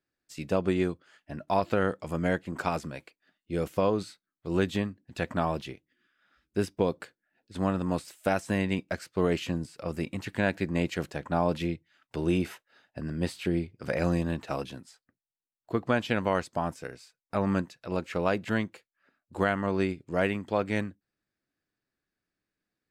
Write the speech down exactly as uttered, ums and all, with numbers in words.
C W, and author of American Cosmic, U F Os, Religion, and Technology. This book is one of the most fascinating explorations of the interconnected nature of technology, belief, and the mystery of alien intelligence. Quick mention of our sponsors: Element Electrolyte Drink, Grammarly Writing Plugin,